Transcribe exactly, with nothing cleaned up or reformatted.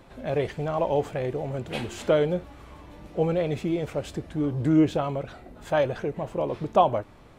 en regionale overheden om hen te ondersteunen om hun energieinfrastructuur duurzamer, veiliger, maar vooral ook betaalbaar